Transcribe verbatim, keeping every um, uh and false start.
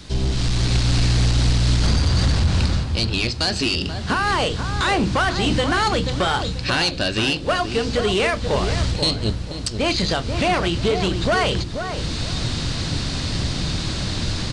And here's Buzzy. Hi, I'm Buzzy the Knowledge Buff. Hi, Buzzy. Welcome to the airport. This is a very busy place.